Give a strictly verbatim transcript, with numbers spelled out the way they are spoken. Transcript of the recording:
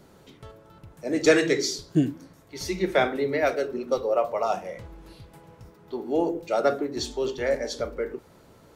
यानी जेनेटिक्स। किसी की फैमिली में अगर दिल का दौरा पड़ा है तो वो ज़्यादा प्रीडिस्पोज्ड है एज कम्पेयर टू